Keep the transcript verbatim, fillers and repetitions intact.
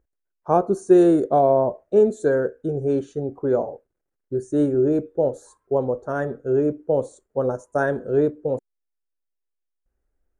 How to say uh, answer in Haitian Creole? You say réponse one more time, réponse one last time, réponse.